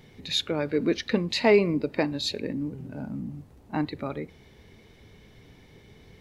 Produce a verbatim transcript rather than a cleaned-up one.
describe it, which contained the penicillin um, antibody.